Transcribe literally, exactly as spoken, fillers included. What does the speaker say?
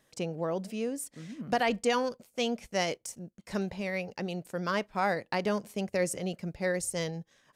worldviews. Mm-hmm. But I don't think that comparing, I mean, for my part, I don't think there's any comparison